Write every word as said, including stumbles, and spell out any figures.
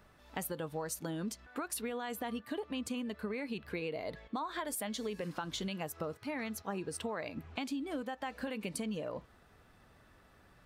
As the divorce loomed, Brooks realized that he couldn't maintain the career he'd created. Mal had essentially been functioning as both parents while he was touring, and he knew that that couldn't continue.